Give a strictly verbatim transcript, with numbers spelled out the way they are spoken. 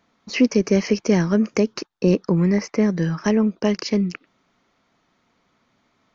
Il a ensuite été affecté à Rumtek et au monastère de Ralangpalchen.